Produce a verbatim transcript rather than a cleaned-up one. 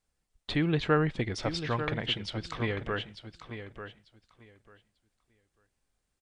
Two literary figures have strong connections with Cleobury.